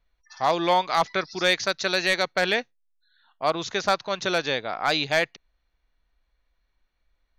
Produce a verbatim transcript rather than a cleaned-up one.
how long after पूरा एक साथ चला जाएगा पहले, और उसके साथ कौन चला जाएगा, आई हैड